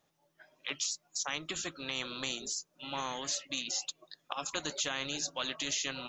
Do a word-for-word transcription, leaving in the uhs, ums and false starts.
Its scientific name means "mouse beast", after the Chinese politician